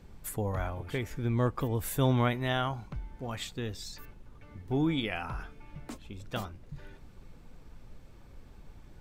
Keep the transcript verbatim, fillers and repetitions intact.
Four hours. Okay, through the Merkle of film right now. Watch this. Booyah. She's done.